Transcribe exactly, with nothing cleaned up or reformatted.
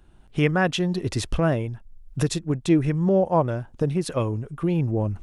He imagined, it is plain, that it would do him more honour than his own green one.